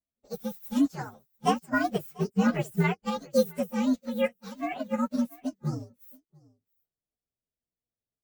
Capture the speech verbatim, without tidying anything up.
It is scheduled. That's why the Sweet Number Smart Bag is designed for your ever-evolving sweet needs.